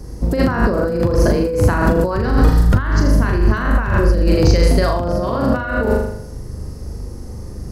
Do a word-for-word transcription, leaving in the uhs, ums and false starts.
به مدارای وسایل سر و بالا هرچه سریعتر برگزاری نشست آزاد و